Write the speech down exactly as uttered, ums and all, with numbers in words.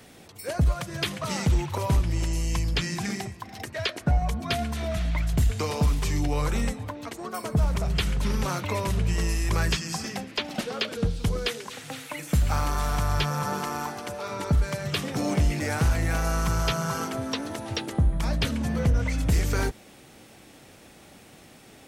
He go call me Billy. Don't you worry, my come be my sissy. Ah, Oliliaya. If I